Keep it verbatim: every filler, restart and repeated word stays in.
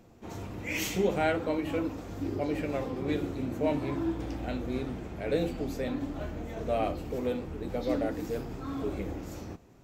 Through higher commission, commissioner, we will inform him and we will arrange to send the stolen recovered article to him.